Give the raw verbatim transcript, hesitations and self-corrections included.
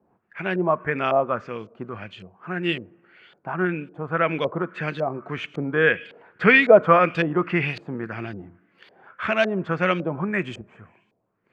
하나님 앞에 나아가서 기도하죠. 하나님, 나는 저 사람과 그렇지 하지 않고 싶은데 저희가 저한테 이렇게 했습니다. 하나님, 하나님 저 사람 좀 혼내주십시오.